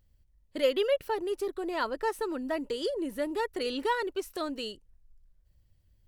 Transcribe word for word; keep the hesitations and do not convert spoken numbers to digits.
Readymade furniture కొనే అవకాశం ఉందంటే నిజంగా థ్రిల్గా అనిపిస్తోంది.